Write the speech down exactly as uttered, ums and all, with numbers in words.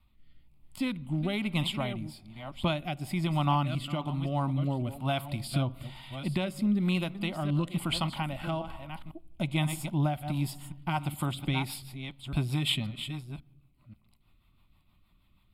Did great against righties, but as the season went on, he struggled more and more with lefties. So it does seem to me that they are looking for some kind of help against lefties at the first base position.